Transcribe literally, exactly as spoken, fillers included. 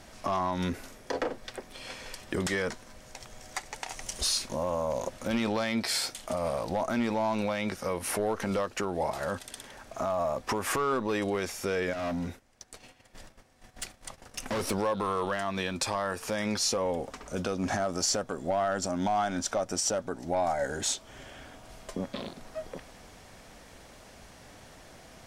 um, you'll get uh, any length, uh, lo any long length of four conductor wire, uh, preferably with a um, with the rubber around the entire thing, so it doesn't have the separate wires. On mine, it's got the separate wires.